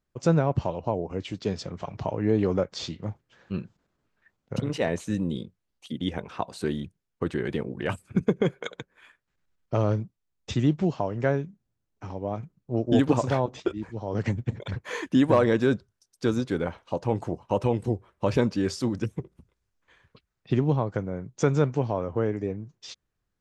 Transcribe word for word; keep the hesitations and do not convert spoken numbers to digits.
真的要跑的话，我会去健身房跑，因为有冷气嘛。嗯，听起来是你体力很好，所以会觉得有点无聊。呃，体力不好应该好吧？我我不知道体力不好的感觉。体力不好应该就就是觉得好痛苦，好痛苦，好像结束这样。体力不好可能真正不好的会连